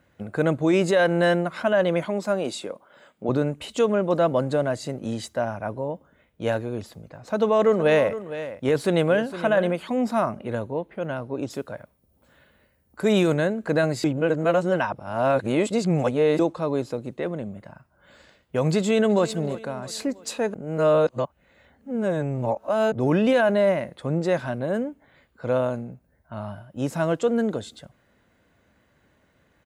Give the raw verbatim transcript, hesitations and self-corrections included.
그는 보이지 않는 하나님의 형상이시요 모든 피조물보다 먼저 나신 이시다라고 이야기하고 있습니다. 사도 바울은 왜 예수님을, 예수님을 하나님의 형상이라고 표현하고 있을까요? 그 이유는 그 당시 인물들은 아바 욕하고 있었기 때문입니다. 영지주의는 무엇입니까? 실체는 논리 안에 존재하는 그런 이상을 쫓는 것이죠.